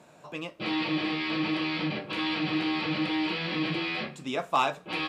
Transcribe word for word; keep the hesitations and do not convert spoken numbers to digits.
upping it to the F five,